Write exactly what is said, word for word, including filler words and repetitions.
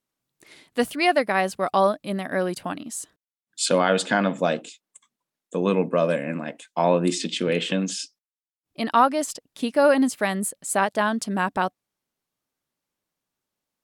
The three other guys were all in their early twenties. So I was kind of like the little brother in like all of these situations. In August, Kiko and his friends sat down to map out